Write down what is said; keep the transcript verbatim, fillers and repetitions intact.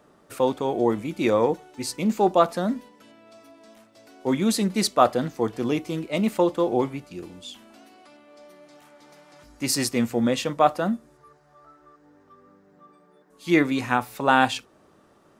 photo or video with info button, or using this button for deleting any photo or videos. This is the information button. Here we have flash